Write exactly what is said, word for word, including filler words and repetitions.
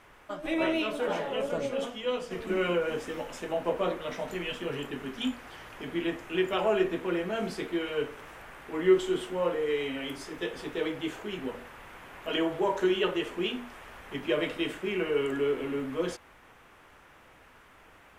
Oui, oui, oui. La seule, la seule chose qu'il y a, c'est que c'est mon, mon papa qui l'a chanté, bien sûr, j'étais petit. Et puis les, les paroles n'étaient pas les mêmes, c'est que au lieu que ce soit les... C'était avec des fruits, quoi. Aller au bois cueillir des fruits, et puis avec les fruits, le, le, le gosse...